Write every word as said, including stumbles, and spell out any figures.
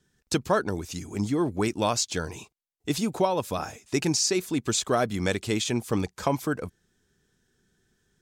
to partner with you in your weight loss journey. If you qualify, they can safely prescribe you medication from the comfort of